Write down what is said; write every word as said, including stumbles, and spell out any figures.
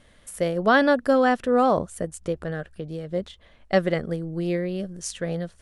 "Say, why not go after all?" said Stepan Arkadyevitch, evidently weary of the strain of